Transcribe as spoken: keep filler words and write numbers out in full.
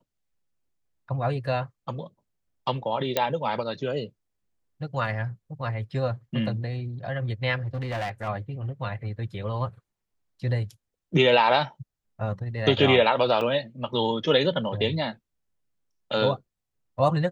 Ông bảo gì cơ? Ông ông có đi ra nước ngoài bao giờ chưa ấy? Nước ngoài hả? Nước ngoài thì chưa, Ừ. tôi từng đi ở trong Việt Nam thì tôi đi Đà Lạt rồi, chứ còn nước ngoài thì tôi chịu luôn á, chưa đi. Đi Đà Lạt á? Ờ tôi đi Đà Tôi Lạt chưa đi rồi. Đà Lạt bao giờ luôn ấy, mặc dù chỗ đấy rất là nổi tiếng Ừ. nha. Ủa, Ừ. ủa ông đi nước